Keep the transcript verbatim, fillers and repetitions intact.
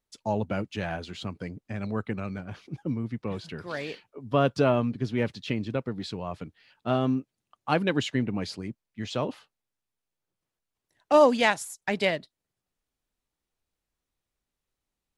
all about jazz or something, and I'm working on a, a movie poster. Great. But um, because we have to change it up every so often. Um, I've never screamed in my sleep. Yourself? Oh, yes, I did.